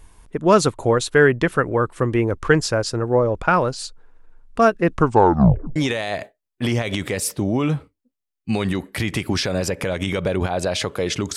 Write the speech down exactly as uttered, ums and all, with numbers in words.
It was, of course, very different work from being a princess in a royal palace, but it provided. Mire lihegjük ezt túl, mondjuk kritikusan ezekkel a gigaberuházásokkal és